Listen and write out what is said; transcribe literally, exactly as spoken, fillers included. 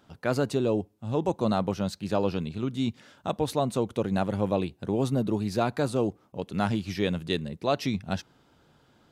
kazateľov, hlboko nábožensky založených ľudí a poslancov, ktorí navrhovali rôzne druhy zákazov od nahých žien v dennej tlači až